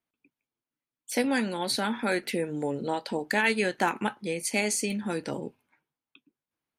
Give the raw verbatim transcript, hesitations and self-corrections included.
請問我想去屯門樂陶街要搭乜嘢車先去到